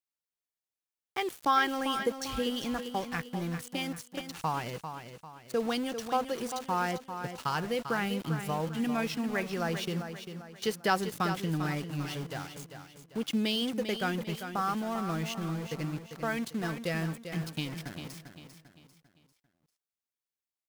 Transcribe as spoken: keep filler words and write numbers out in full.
And finally, the T in the whole acronym stands for tired. So when your toddler is tired, the part of their brain involved in emotional regulation just doesn't function the way it usually does, which means that they're going to be far more emotional, they're going to be prone to meltdowns and tantrums.